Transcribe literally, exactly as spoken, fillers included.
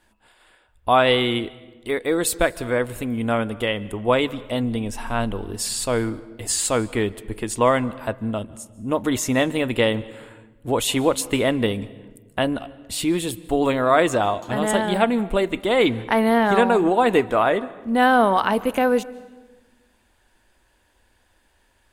I, irrespective of everything you know in the game, the way the ending is handled is so is so good, because Lauren had not, not really seen anything of the game. What she watched the ending, and she was just bawling her eyes out. And I, I was like, you haven't even played the game. I know. You don't know why they've died. No, I think I was